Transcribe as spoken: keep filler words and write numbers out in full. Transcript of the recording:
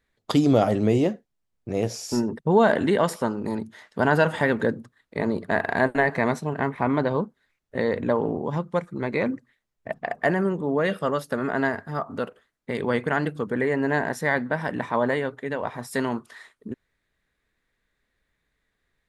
قيمة علمية. ناس. مم. هو ليه اصلا يعني؟ طب انا عايز اعرف حاجه بجد. يعني أ- انا كمثلا انا محمد اهو. آه، لو هكبر في المجال، آه، انا من جوايا خلاص تمام، انا هقدر. آه، وهيكون عندي قابليه ان انا اساعد بقى اللي حواليا وكده واحسنهم.